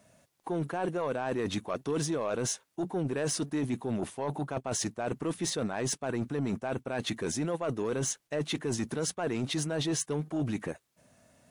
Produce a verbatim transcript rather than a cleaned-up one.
Com carga horária de quatorze horas, o Congresso teve como foco capacitar profissionais para implementar práticas inovadoras, éticas e transparentes na gestão pública.